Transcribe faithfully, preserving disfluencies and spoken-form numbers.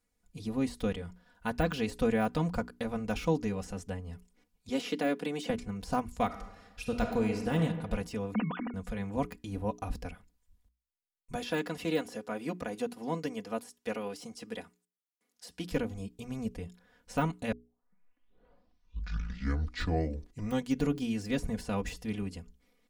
его историю, а также историю о том, как Эван дошел до его создания. Я считаю примечательным сам факт, что такое издание обратило внимание на фреймворк и его автора. Большая конференция по Vue пройдет в Лондоне двадцать первого сентября. Спикеры в ней именитые. Сам Эван, Джульен Чоу и многие другие известные в сообществе люди.